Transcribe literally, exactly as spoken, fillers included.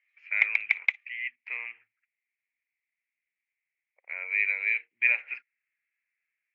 Pasar un ratito. A ver, a ver. De las tres